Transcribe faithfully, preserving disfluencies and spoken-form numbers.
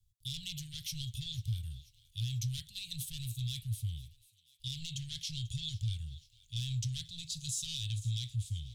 Omnidirectional polar pattern. I am directly in front of the microphone. Omnidirectional polar pattern. I am directly to the side of the microphone.